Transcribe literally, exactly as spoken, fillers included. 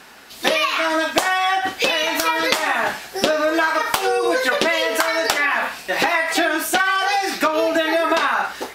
Hands on the ground, hands on the ground. Living like a fool with your pants on the ground. Your hat turned sideways, gold in your mouth.